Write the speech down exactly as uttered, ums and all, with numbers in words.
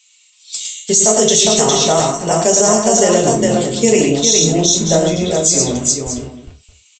È stata già citata la casata della luna che regna su da generazioni.